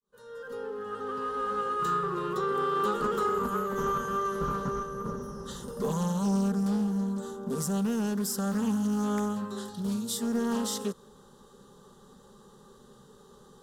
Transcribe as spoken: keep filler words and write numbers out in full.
بارون میزنه رو سرم میشوره عشق